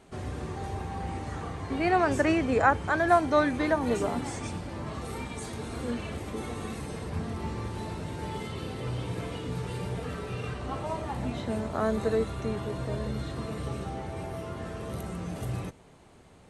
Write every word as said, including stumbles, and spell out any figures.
Hindi naman three D. At ano lang, Dolby lang, di ba? Android T V pa rin siya.